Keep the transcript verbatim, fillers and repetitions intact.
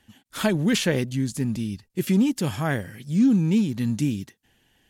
I wish I had used Indeed. If you need to hire, you need Indeed.